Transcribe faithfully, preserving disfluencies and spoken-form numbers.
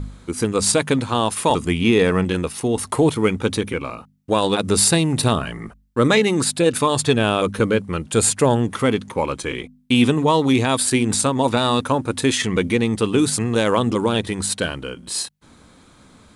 both in the second half of the year and in the fourth quarter in particular, while at the same time remaining steadfast in our commitment to strong credit quality, even while we have seen some of our competition beginning to loosen their underwriting standards.